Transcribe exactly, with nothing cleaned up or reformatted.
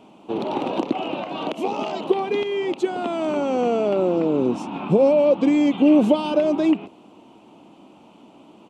Vai, Corinthians! Rodrigo Varanda em